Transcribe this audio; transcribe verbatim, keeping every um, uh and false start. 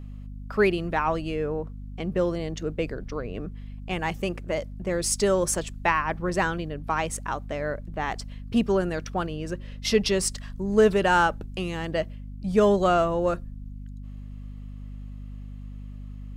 creating value and building into a bigger dream. And I think that there's still such bad, resounding advice out there that people in their twenties should just live it up and YOLO